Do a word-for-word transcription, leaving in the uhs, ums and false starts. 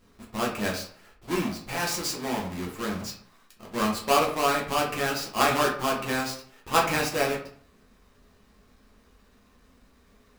podcast, please pass this along to your friends. Uh, we're on Spotify Podcasts, iHeart Podcast, Podcast Addict.